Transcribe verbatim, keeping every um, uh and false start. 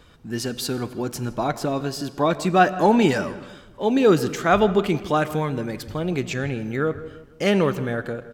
This episode of What's in the Box Office is brought to you by Omio. Omio is a travel booking platform that makes planning a journey in Europe and North America